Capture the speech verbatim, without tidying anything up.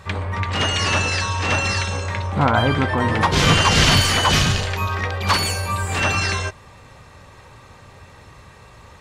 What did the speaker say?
Alright, look like this.